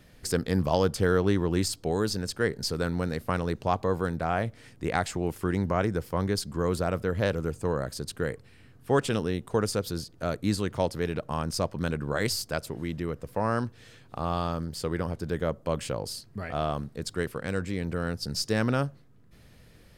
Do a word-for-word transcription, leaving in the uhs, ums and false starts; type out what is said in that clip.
them involuntarily release spores, and it's great. And so then when they finally plop over and die, the actual fruiting body, the fungus, grows out of their head or their thorax. It's great. Fortunately, cordyceps is uh, easily cultivated on supplemented rice. That's what we do at the farm. Um, so we don't have to dig up bug shells. Right. Um, it's great for energy, endurance, and stamina.